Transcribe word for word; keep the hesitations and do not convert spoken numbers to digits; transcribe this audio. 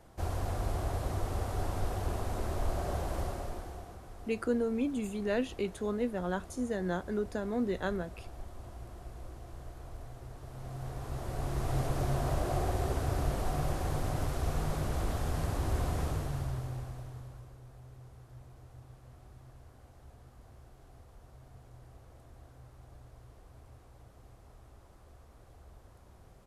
L'économie du village est tournée vers l'artisanat, notamment des hamacs.